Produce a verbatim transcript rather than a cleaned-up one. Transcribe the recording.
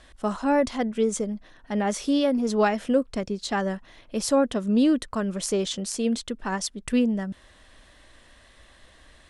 for Herd had risen, and as he and his wife looked at each other, a sort of mute conversation seemed to pass between them.